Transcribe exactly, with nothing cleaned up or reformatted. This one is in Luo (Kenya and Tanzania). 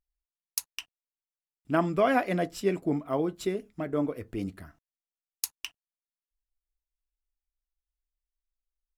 Nam Mdhoya en achiel kuom aoche madongo e piny ka.